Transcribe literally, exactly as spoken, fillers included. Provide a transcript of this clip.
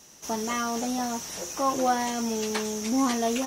còn nào đây cô mua là